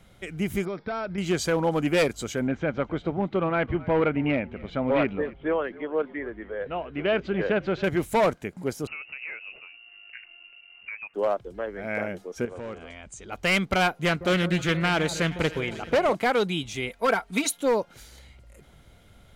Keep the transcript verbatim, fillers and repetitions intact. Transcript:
Difficoltà dice sei un uomo diverso, cioè nel senso a questo punto non hai più paura di niente, possiamo oh, dirlo. Attenzione, che vuol dire diverso? No, diverso nel senso che sei più forte. Questo... Ormai eh, sei forte. Ragazzi, la tempra di Antonio Di Gennaro è sempre quella. Però caro Digi, ora visto